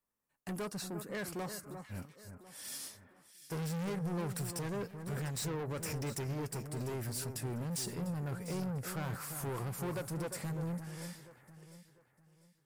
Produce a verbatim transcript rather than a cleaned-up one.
En dat is soms erg lastig. Ja, ja. Er is een heleboel over te vertellen. We gaan zo wat gedetailleerd op de levens van twee mensen in. Maar nog één vraag voor, voordat we dat gaan doen.